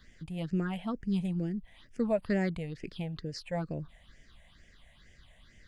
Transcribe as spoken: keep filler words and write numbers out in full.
idea of my helping anyone, for what could I do if it came to a struggle?